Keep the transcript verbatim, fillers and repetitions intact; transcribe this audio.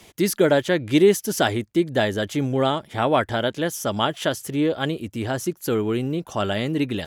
छत्तीसगडाच्या गिरेस्त साहित्यीक दायजाचीं मुळां ह्या वाठारांतल्या समाजशास्त्रीय आनी इतिहासीक चळवळींनी खोलायेन रिगल्यांत.